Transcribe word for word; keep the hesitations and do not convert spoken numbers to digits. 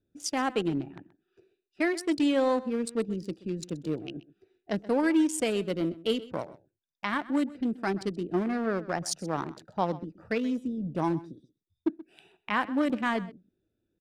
stabbing a man. Here's the deal. Here's what he's accused of doing. Authorities say that in April, Atwood confronted the owner of a restaurant called the Crazy Donkey. Atwood had